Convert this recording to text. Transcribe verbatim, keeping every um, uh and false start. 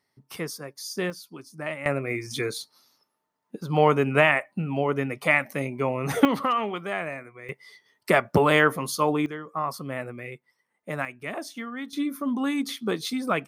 Kiss X Sis, which that anime is just is more than that, more than the cat thing going wrong with that anime. Got Blair from Soul Eater, awesome anime. And I guess Yurichi from Bleach, but she's like